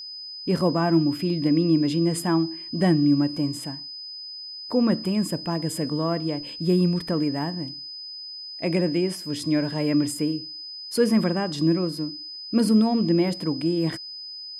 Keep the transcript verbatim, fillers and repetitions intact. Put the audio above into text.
E roubaram-me o filho da minha imaginação, dando-me uma tença. Com uma tença paga-se a glória e a imortalidade? Agradeço-vos, senhor Rei, a mercê. Sois em verdade generoso, mas o nome de mestre Huguet